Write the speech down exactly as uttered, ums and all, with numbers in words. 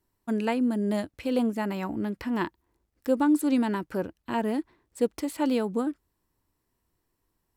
मोनलाइ मोननो फेलें जानायाव नोंथाङा गोबां जुरिमानाफोर आरो जोबथेसालियावबो